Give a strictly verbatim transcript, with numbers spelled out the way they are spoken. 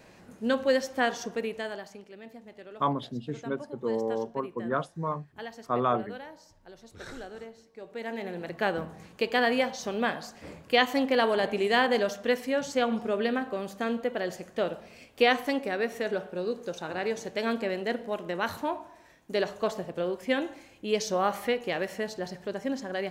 No puede estar supeditada a las inclemencias meteorológicas. Άμα συνεχίσουν έτσι και το υπόλοιπο διάστημα, χαλάει. A los especuladores que operan en el mercado, que cada día son más, que hacen que la volatilidad de los precios sea un problema constante para el sector, que hacen que a veces los productos agrarios se tengan que vender por debajo de los costes de producción y eso hace que a veces las explotaciones agrarias